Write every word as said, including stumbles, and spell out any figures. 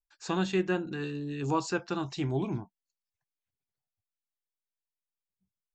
Sana şeyden e, WhatsApp'tan atayım olur mu?